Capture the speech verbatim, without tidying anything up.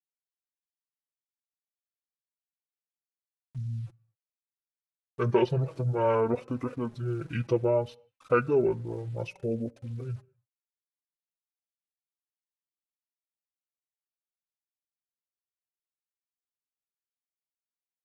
إمم. أنت أصلًا رُحت أمّا رُحت الرحلة دي إيه تبع حاجة والّا مع أصحابك والّا إيه؟